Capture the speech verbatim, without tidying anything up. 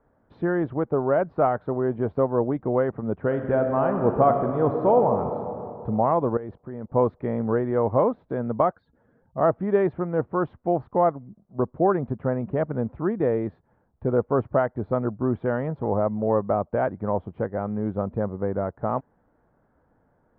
Series with the Red Sox, so we're just over a week away from the trade deadline. We'll talk to Neil Solondz tomorrow, the Rays pre- and post-game radio host, and the Bucks are a few days from their first full squad reporting to training camp, and then three days to their first practice under Bruce Arians, so we'll have more about that. You can also check out news on Tampa Bay dot com.